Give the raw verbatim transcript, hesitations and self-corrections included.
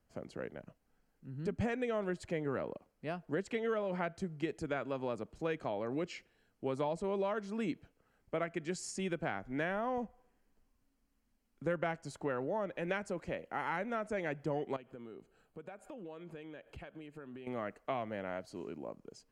offense right now. Mm-hmm. Depending on Rich Scangarello. Yeah. Rich Scangarello had to get to that level as a play caller, which was also a large leap, but I could just see the path. Now they're back to square one, and that's okay. I, I'm not saying I don't like the move, but that's the one thing that kept me from being like, oh man, I absolutely love this.